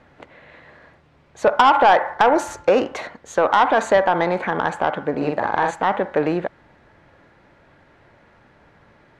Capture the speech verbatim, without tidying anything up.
So after I, I was eight, so after I said that many times, I started to believe that. I started to believe